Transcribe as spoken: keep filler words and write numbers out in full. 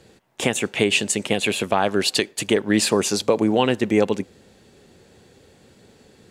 cancer patients and cancer survivors to, to get resources, but we wanted to be able to